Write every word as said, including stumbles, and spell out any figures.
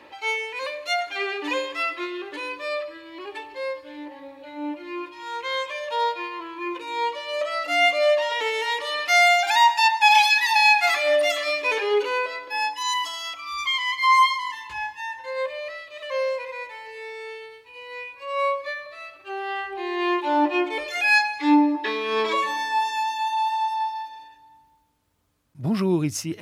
Bonjour, ici